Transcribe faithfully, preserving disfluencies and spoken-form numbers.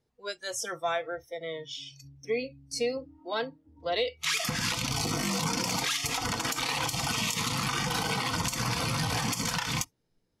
with the survivor finish. Three, two, one, let it.